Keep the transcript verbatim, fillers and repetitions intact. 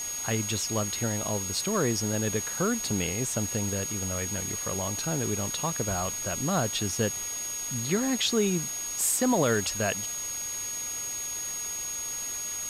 I just loved hearing all of the stories, and then it occurred to me, something that, even though I've known you for a long time, that we don't talk about that much, is that you're actually similar to that